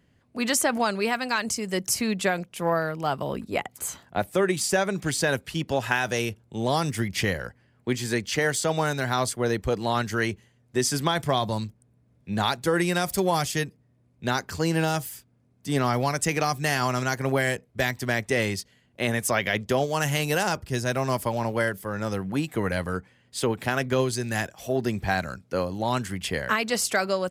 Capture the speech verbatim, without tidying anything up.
We just have one. We haven't gotten to the two junk drawer level yet. Uh, thirty-seven percent of people have a laundry chair, which is a chair somewhere in their house where they put laundry. This is my problem. Not dirty enough to wash it. Not clean enough. You know, I want to take it off now, and I'm not going to wear it back-to-back days. And it's like, I don't want to hang it up because I don't know if I want to wear it for another week or whatever. So it kind of goes in that holding pattern, the laundry chair. I just struggle with